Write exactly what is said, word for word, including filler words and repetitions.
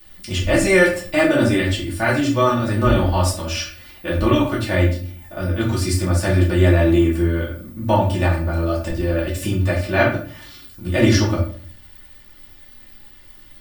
És ezért ebben az érettségi fázisban az egy nagyon hasznos dolog, hogyha egy ökoszisztéma szerződésben jelenlévő banki lányvállalat, egy, egy fintech lab, elég sokat